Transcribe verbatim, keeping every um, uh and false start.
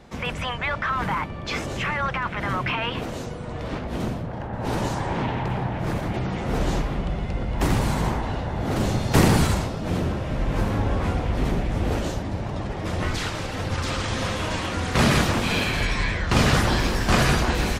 They've seen real combat. Just try to look out for them, okay?